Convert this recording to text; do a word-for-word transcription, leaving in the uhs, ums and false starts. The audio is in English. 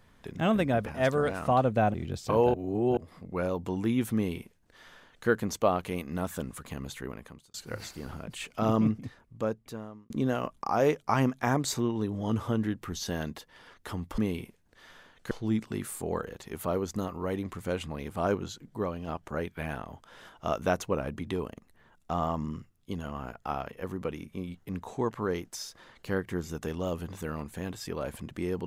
Didn't I don't think I've ever around. thought of that. You just said oh, that. Well, believe me, Kirk and Spock ain't nothing for chemistry when it comes to Starsky and Hutch. Um, but, um, you know, I I am absolutely one hundred percent complete, completely for it. If I was not writing professionally, if I was growing up right now, uh, that's what I'd be doing. Um, you know, I, I, everybody incorporates characters that they love into their own fantasy life, and to be able